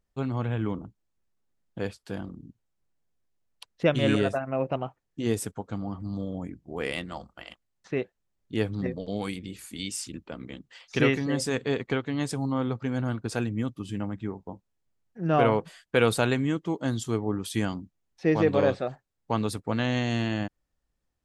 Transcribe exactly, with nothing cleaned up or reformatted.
El mejor es el uno. Este, Sí, a mí el y, Luna es, también me gusta más. y ese Pokémon es muy bueno, man. Sí, Y es sí, muy difícil también. Creo sí, que en sí. ese, eh, creo que en ese es uno de los primeros en el que sale Mewtwo, si no me equivoco. Pero, No, pero sale Mewtwo en su evolución. sí, sí, por Cuando, eso. cuando se pone